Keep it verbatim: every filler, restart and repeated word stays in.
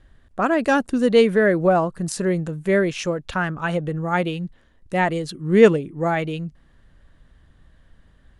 But I got through the day very well, considering the very short time I had been riding, that is, really riding.